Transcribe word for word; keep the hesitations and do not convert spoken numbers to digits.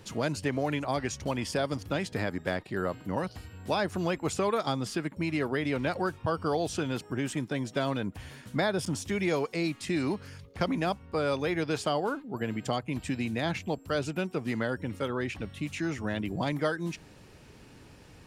It's Wednesday morning, August twenty-seventh. Nice to have you back here up north. Live from Lake Wissota on the Civic Media Radio Network. Parker Olson is producing things down in Madison Studio A two. Coming up uh, later this hour, we're going to be talking to the National President of the American Federation of Teachers, Randi Weingarten.